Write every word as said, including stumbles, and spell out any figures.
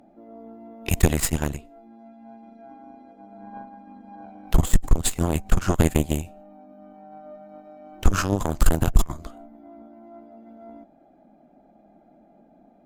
et te laisser aller. Ton subconscient est toujours éveillé, toujours en train d'apprendre.